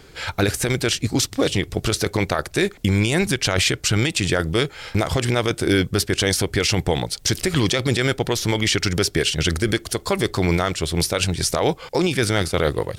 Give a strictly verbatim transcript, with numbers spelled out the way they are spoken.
ale chcemy też ich uspołecznić poprzez te kontakty i w międzyczasie przemycić jakby, na, choćby nawet y, bezpieczeństwo, pierwszą pomoc. Przy tych ludziach będziemy po prostu mogli się czuć bezpiecznie, że gdyby ktokolwiek komunalny czy osobom starszym się stało, oni wiedzą jak zareagować.